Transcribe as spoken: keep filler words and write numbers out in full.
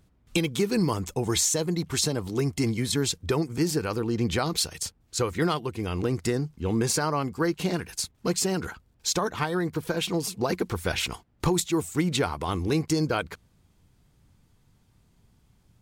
In a given month, over seventy percent of LinkedIn users don't visit other leading job sites. So if you're not looking on LinkedIn, you'll miss out on great candidates like Sandra. Start hiring professionals like a professional. Post your free job on linkedin dot com.